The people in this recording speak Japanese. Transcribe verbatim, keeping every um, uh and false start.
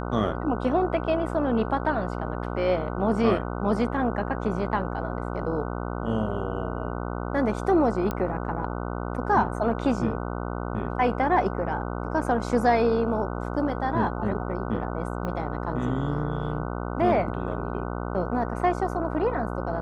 はい、でも基本的にそのにパターンしかなくて、文字、はい、文字単価か記事単価なんですけど、なんで一文字いくらからとか、その記事書いたらいくらとか、その取材も含めたら丸々いくらですみたいな感じで、そうなんか最初そのフリーランスとかだ